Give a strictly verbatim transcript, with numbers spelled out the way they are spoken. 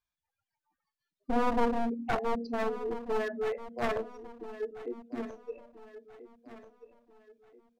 No one ever told you whoever it was, whoever it was, whoever it was.